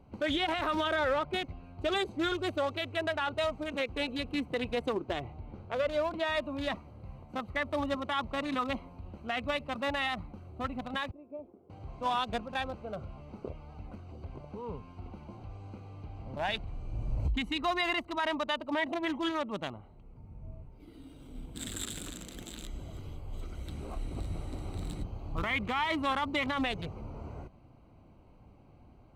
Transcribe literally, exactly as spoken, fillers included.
तो ये है हमारा रॉकेट। चलो इस फ्यूल को इस रॉकेट के अंदर डालते हैं और फिर देखते हैं कि ये किस तरीके से उड़ता है। अगर ये उड़ जाए तो भैया सब्सक्राइब तो मुझे पता आप कर ही लोगे, लाइक वाइक कर देना यार, थोड़ी खतरनाक ट्रिक है तो आप घर पे ट्राई मत करना। राइट, किसी को भी अगर इसके बारे में पता है तो कमेंट में बिल्कुल भी मत बताना। राइट गाइस, और अब देखना मैजिक।